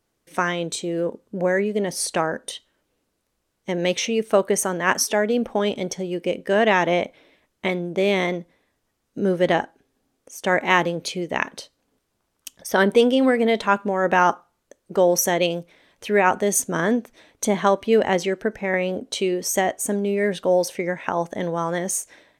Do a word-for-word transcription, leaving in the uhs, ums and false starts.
fine to where are you going to start, and make sure you focus on that starting point until you get good at it, and then move it up. Start adding to that. So I'm thinking we're going to talk more about goal setting throughout this month to help you as you're preparing to set some New Year's goals for your health and wellness